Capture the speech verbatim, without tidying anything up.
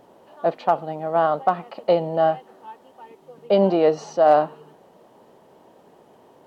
of travelling around. Back in uh, India's uh,